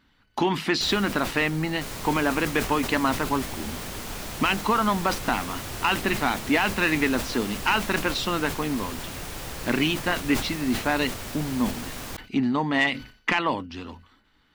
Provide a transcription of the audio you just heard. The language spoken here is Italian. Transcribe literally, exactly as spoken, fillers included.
Confessione tra femmine, come l'avrebbe poi chiamata qualcuno. Ma ancora non bastava. Altri fatti, altre rivelazioni, altre persone da coinvolgere. Rita decide di fare un nome. Il nome è Calogero.